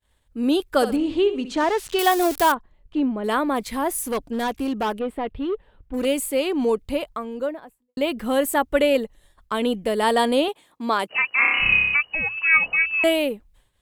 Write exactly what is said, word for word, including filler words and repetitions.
मी कधीही विचारच केला नव्हता की मला माझ्या स्वप्नातील बागेसाठी पुरेसे मोठे अंगण असलेले घर सापडेल आणि दलालाने माझ्या